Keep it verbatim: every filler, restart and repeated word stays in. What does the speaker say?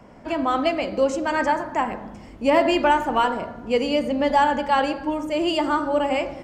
के मामले में दोषी माना जा सकता है? यह भी बड़ा सवाल है। यदि ये जिम्मेदार अधिकारी पूर्व से ही यहाँ हो रहे